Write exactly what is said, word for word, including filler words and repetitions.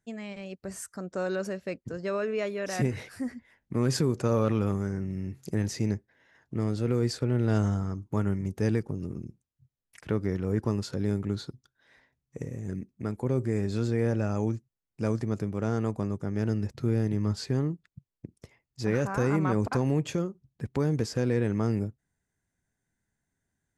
cine y pues con todos los efectos. Yo volví a llorar. Sí, me hubiese gustado verlo en, en el cine. No, yo lo vi solo en la, bueno, en mi tele cuando, creo que lo vi cuando salió incluso. Eh, me acuerdo que yo llegué a la, ul- la última temporada, ¿no? Cuando cambiaron de estudio de animación. Llegué hasta Ajá, a ahí, me gustó Mapa. mucho. Después empecé a leer el manga.